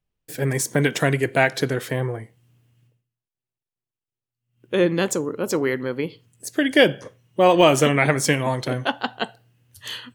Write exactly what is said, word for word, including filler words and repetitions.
And they spend it trying to get back to their family. And that's a that's a weird movie. It's pretty good. Well, it was. I don't know. I haven't seen it in a long time.